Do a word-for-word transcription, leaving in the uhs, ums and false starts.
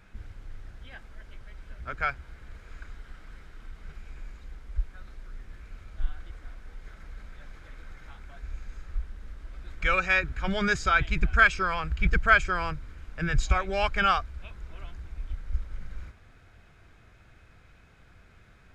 Yeah, we're gonna take pictures of it. Okay. Go ahead, come on this side, keep the pressure on, keep the pressure on, and then start walking up.